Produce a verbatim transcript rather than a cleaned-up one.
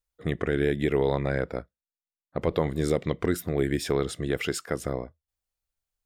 не прореагировала на это, а потом внезапно прыснула и, весело рассмеявшись, сказала: